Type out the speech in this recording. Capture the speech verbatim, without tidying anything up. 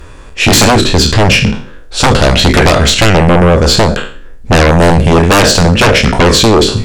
She seduced his attention. Sometimes he could not restrain a murmur of assent. Now and then he advanced an objection quite seriously.